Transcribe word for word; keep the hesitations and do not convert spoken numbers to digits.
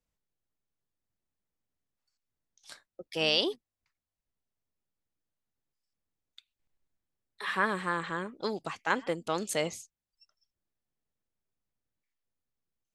Ok. Ajá, ajá, ajá. Uh, bastante entonces.